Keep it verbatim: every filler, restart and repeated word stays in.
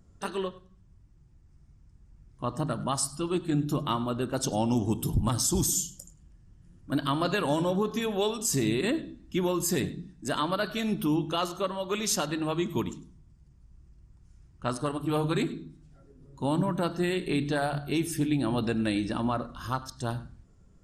থাকলো। কথাটা বাস্তবে কিন্তু আমাদের কাছে অনুভূত, মাহসুস, মানে আমাদের অনুভূতিও বলছে, কি বলছে, যে আমরা কিন্তু কাজকর্মগুলি স্বাধীনভাবেই করি। কাজকর্ম কিভাবে করি? কোনোটাতে এইটা এই ফিলিং আমাদের নেই যে আমার হাতটা